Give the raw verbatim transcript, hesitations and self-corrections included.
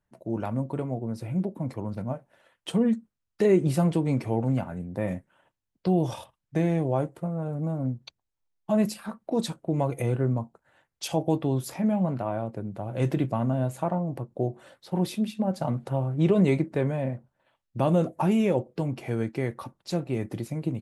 먹고 라면 끓여 먹으면서 행복한 결혼 생활? 절대 이상적인 결혼이 아닌데, 또 내 와이프는 아니 자꾸 자꾸 막 애를 막 적어도 세 명은 낳아야 된다. 애들이 많아야 사랑받고 서로 심심하지 않다. 이런 얘기 때문에 나는 아예 없던 계획에 갑자기 애들이 생기니까